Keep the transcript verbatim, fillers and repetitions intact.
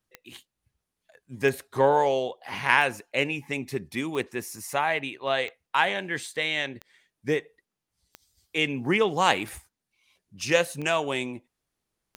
this girl has anything to do with this society. Like, I understand that in real life, just knowing